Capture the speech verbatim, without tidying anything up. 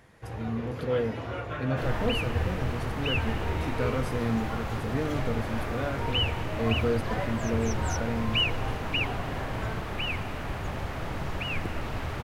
en, otro, en otra cosa, ¿verdad? Entonces mira aquí, si te ahorras en reconstrucción, te ahorras en hospedaje, eh, puedes por ejemplo estar en